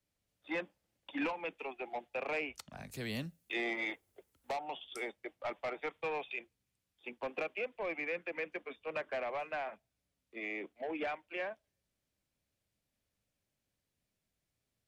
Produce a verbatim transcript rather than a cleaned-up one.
cien kilómetros de Monterrey. Ah, qué bien. Eh, vamos, este, al parecer todos sin, sin contratiempo. Evidentemente, pues es una caravana eh, muy amplia.